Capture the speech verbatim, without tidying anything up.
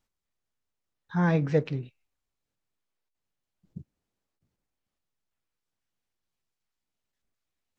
हाँ exactly exactly.